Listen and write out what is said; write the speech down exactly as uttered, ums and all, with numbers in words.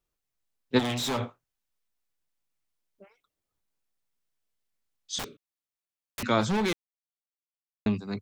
내주시죠. 수 그러니까 스무 개 되는